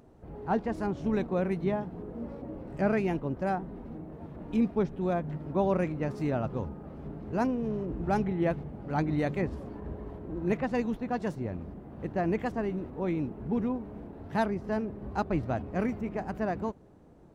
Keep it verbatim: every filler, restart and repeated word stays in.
Altza Zantzuleko herria erregian kontra, inpuestuak gogorregiak ziralako. Lan langileak, langileak ez. Nekazari guztiak altza zian. Eta nekazari oin buru jarri zen apaiz bat, herritik atzerako.